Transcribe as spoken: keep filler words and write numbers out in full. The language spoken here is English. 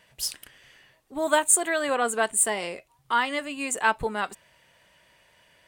Well, that's literally what I was about to say. I never use Apple Maps.